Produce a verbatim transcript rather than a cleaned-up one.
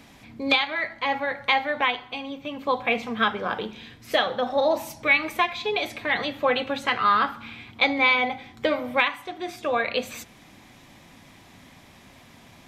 Never, ever, ever buy anything full price from Hobby Lobby. So the whole spring section is currently forty percent off, and then the rest of the store is